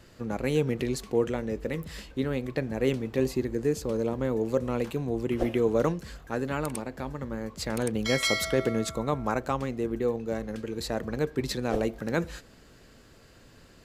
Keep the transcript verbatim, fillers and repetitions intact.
நிறைய மெட்டீரியல்ஸ் போடலான்னு இருக்கிறேன். இன்னும் என்கிட்ட நிறைய மெட்டீரியல்ஸ் இருக்குது. ஸோ அது இல்லாமல் ஒவ்வொரு நாளைக்கும் ஒவ்வொரு வீடியோ வரும். அதனால மறக்காமல் நம்ம சேனலை நீங்கள் சப்ஸ்கிரைப் பண்ணி வச்சுக்கோங்க. மறக்காமல் இந்த வீடியோ உங்கள் நண்பர்களுக்கு ஷேர் பண்ணுங்கள். பிடிச்சிருந்தால் லைக் பண்ணுங்கள்.